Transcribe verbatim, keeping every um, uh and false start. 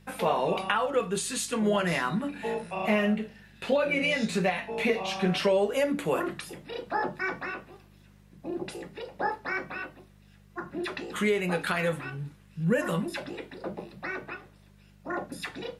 F O out of the System one M and plug it into that pitch control input, creating a kind of rhythm.